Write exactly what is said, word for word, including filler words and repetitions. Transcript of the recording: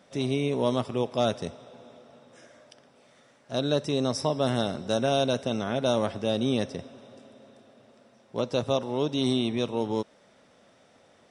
ومخلوقاته التي نصبها دلالة على وحدانيته وتفرده بالربوبية